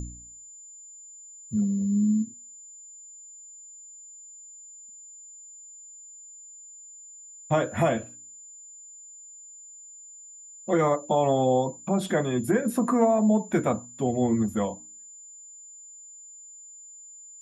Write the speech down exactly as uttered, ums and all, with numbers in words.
うーん。はい、はい。いや、あの、確かに喘息は持ってたと思うんですよ。